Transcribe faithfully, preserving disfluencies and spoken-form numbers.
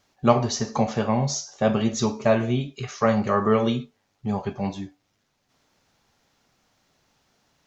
Lors de cette conférence, Fabrizio Calvi et Frank Garbely lui ont répondu.